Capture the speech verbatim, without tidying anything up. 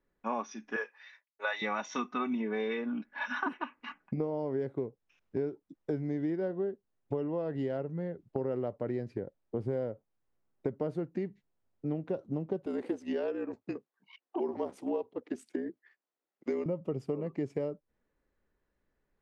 No, si te la llevas a otro nivel. No, viejo. Eh, En mi vida, güey, vuelvo a guiarme por la apariencia. O sea, te paso el tip, nunca, nunca te dejes guiar, hermano, por más guapa que esté, de una persona que sea